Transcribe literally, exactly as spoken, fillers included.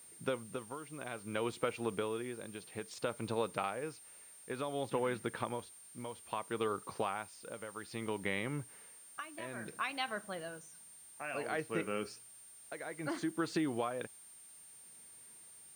the the version that has no special abilities and just hits stuff until it dies is almost always the most most popular class of every single game. I never, and I never play those. I always like, I play think, those. Like I can super see why it.